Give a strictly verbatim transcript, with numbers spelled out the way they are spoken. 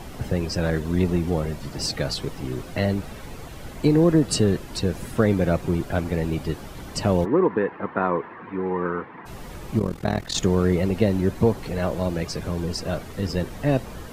things that I really wanted to discuss with you. And in order to, to frame it up, we, I'm going to need to tell a little bit about your your backstory. And again, your book, An Outlaw Makes It Home, is, uh, is an ep